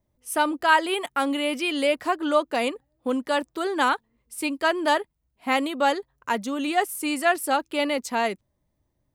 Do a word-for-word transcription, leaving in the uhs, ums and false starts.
समकालीन अंग्रेजी लेखकलोकनि हुनकर तुलना सिकंदर, हैनिबल आ जूलियस सीजर सँ कयने छथि।